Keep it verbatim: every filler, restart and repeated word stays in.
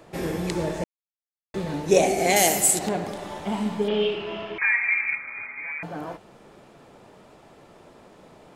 Yes. And they